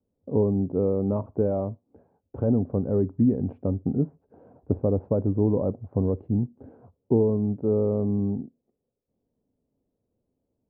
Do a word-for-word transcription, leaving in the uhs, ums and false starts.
und äh, nach der Trennung von Eric B. entstanden ist. Das war das zweite Soloalbum von Rakim. Und ähm,